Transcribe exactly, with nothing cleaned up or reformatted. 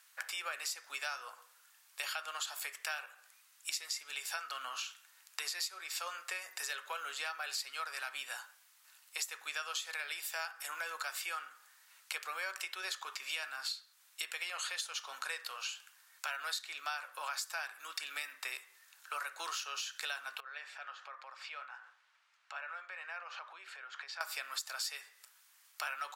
activa en ese cuidado, dejándonos afectar y sensibilizándonos desde ese horizonte desde el cual nos llama el Señor de la vida. Este cuidado se realiza en una educación que promueve actitudes cotidianas y pequeños gestos concretos para no esquilmar o gastar inútilmente los recursos que la naturaleza nos proporciona, para no envenenar los acuíferos que sacian nuestra sed, para no